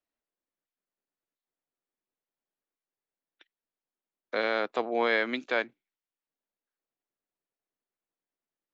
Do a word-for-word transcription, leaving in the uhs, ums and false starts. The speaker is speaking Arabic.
آآ طب ومين تاني؟